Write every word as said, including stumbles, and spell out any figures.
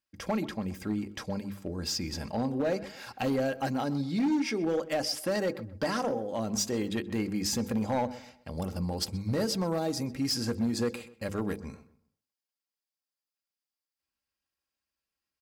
twenty twenty-three twenty-four season. Along the way, a, uh, an unusual aesthetic battle on stage at Davies Symphony Hall, and one of the most mesmerizing pieces of music ever written.